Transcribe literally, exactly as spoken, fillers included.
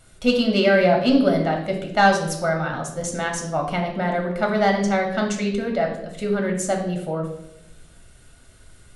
Taking the area of England on fifty thousand square miles, this massive volcanic matter would cover that entire country to a depth of two hundred seventy-four